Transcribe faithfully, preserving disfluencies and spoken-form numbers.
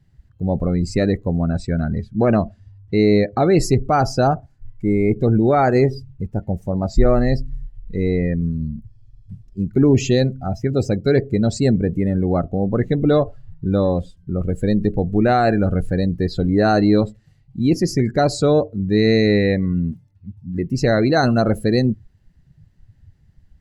como provinciales como nacionales. Bueno, eh, a veces pasa que estos lugares, estas conformaciones, eh, incluyen a ciertos actores que no siempre tienen lugar, como por ejemplo los, los referentes populares, los referentes solidarios, y ese es el caso de um, Leticia Gavilán, una referente